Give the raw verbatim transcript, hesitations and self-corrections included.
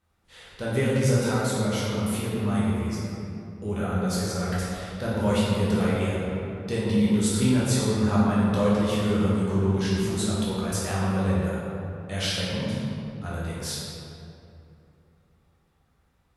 Dann wäre dieser Tag sogar schon am vierten Mai gewesen. Oder anders gesagt, dann bräuchten wir drei Erden. Denn die Industrienationen haben einen deutlich höheren ökologischen Fußabdruck als ärmere Länder. Erschreckend, allerdings.